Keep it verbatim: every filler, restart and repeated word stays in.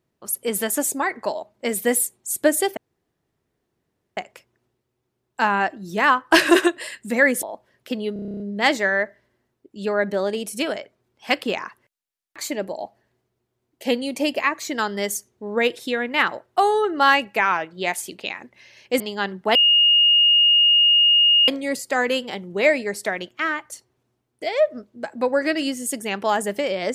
Is this a SMART goal? Is this specific? Uh, yeah, very simple. Can you measure your ability to do it? Heck yeah. Actionable. Can you take action on this right here and now? Oh my God, yes you can. It's depending on when you're starting and where you're starting at. But we're going to use this example as if it is.